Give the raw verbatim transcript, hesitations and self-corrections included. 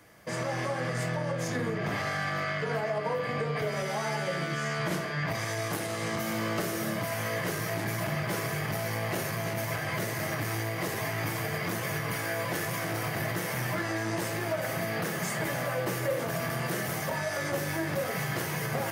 It's not my misfortune that I have opened up their eyes. Freedom is given, spirit is given, fire is freedom.